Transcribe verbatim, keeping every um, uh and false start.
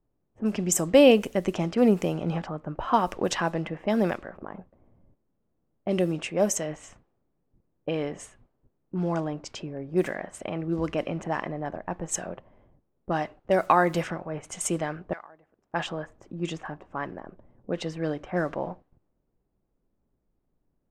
Some can be so big that they can't do anything and you have to let them pop, which happened to a family member of mine. Endometriosis is more linked to your uterus, and we will get into that in another episode. But there are different ways to see them. There are different specialists. You just have to find them, which is really terrible.